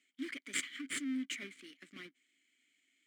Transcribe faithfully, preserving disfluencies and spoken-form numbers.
Look at this handsome new trophy of my